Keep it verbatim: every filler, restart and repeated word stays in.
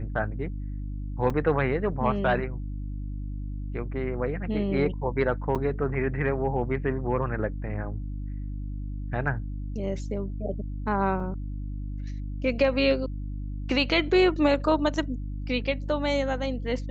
इंसान की, हॉबी तो वही है जो बहुत सारी हुँ। हो। क्योंकि वही है ना कि एक हुँ। हॉबी रखोगे तो धीरे-धीरे वो हॉबी से भी बोर होने लगते हैं हम, है ना? यस, यू हाँ, क्योंकि अभी क्रिकेट भी मेरे को मतलब क्रिकेट तो मैं ज़्यादा इंटरेस्ट